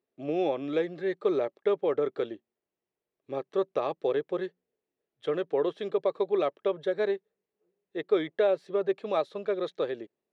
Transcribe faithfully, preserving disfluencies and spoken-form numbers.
ମୁଁ ଅନ୍‌ଲାଇନ୍‌ରେ ଏକ ଲ୍ୟାପ୍‌ଟପ୍ ଅର୍ଡର କଲି, ମାତ୍ର ତା' ପରେ ପରେ ଜଣେ ପଡ଼ୋଶୀଙ୍କ ପାଖକୁ ଲ୍ୟାପ୍‌ଟପ୍ ଜାଗାରେ ଏକ ଇଟା ଆସିବା ଦେଖି ମୁଁ ଆଶଙ୍କାଗ୍ରସ୍ତ ହେଲି।